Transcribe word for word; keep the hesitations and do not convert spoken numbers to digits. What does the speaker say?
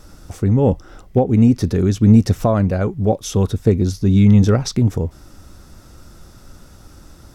offering more. What we need to do is we need to find out what sort of figures the unions are asking for.